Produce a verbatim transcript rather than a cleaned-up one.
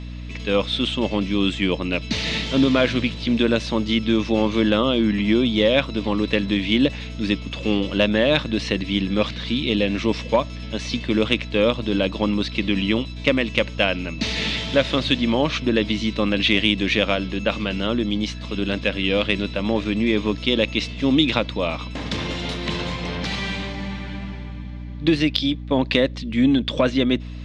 Les électeurs se sont rendus aux urnes. Un hommage aux victimes de l'incendie de Vaux-en-Velin a eu lieu hier devant l'hôtel de ville. Nous écouterons la maire de cette ville meurtrie, Hélène Geoffroy, ainsi que le recteur de la Grande Mosquée de Lyon, Kamel Kaptan. La fin ce dimanche de la visite en Algérie de Gérald Darmanin, le ministre de l'Intérieur est notamment venu évoquer la question migratoire. Deux équipes en quête d'une troisième étape.